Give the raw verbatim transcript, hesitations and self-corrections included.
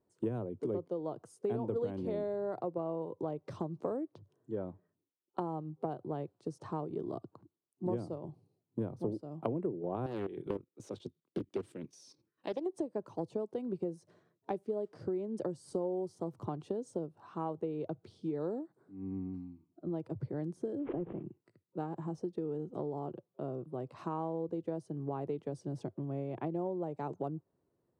Yeah, like about like, the looks. They don't the really care about like comfort. Yeah. Um, but like just how you look more yeah. so. Yeah. So, so I wonder why there's such a big difference. I think it's like a cultural thing because I feel like Koreans are so self-conscious of how they appear mm. and like appearances. I think that has to do with a lot of like how they dress and why they dress in a certain way. I know like at one